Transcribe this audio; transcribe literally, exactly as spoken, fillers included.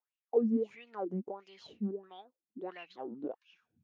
Aujourd'hui dans des conditionnements de la viande.